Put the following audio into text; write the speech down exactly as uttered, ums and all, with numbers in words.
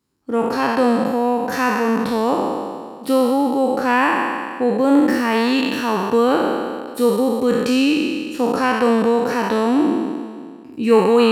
रखा दंख खाबन्थ जहु गखा बबोन खायि खावबो जबो बोति सखा दंग खादं यबयो।